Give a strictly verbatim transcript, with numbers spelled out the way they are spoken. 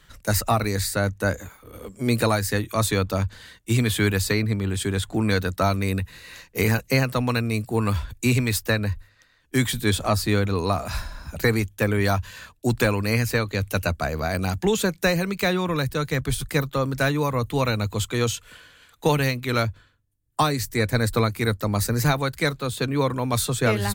tässä arjessa, että minkälaisia asioita ihmisyydessä ja inhimillisyydessä kunnioitetaan, niin eihän, eihän tommoinen niin kuin ihmisten yksityisasioilla revittely ja utelu, niin eihän se oikein tätä päivää enää. Plus, että eihän mikään juorulehti oikein pysty kertoa mitään juoroa tuoreena, koska jos kohdehenkilö aistii, että hänestä ollaan kirjoittamassa, niin sähän voit kertoa sen juoron omassa sosiaalisessa